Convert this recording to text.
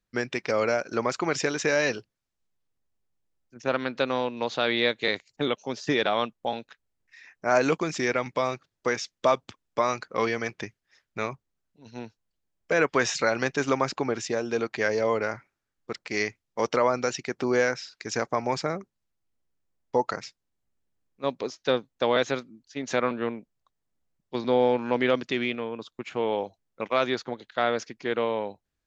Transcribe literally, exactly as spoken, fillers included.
mente que ahora lo más comercial sea él. Sinceramente no, no sabía que lo consideraban punk. A él lo consideran punk, pues pop punk, obviamente, ¿no? Ujú. Pero pues realmente es lo más comercial de lo que hay ahora, porque otra banda así que tú veas que sea famosa, pocas. No, pues te, te voy a ser sincero, yo pues no, no miro M T V, no, no escucho el radio, es como que cada vez que quiero